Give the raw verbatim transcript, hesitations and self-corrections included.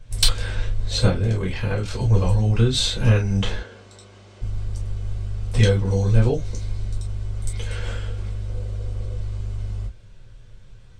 So there we have all of our orders and the overall level.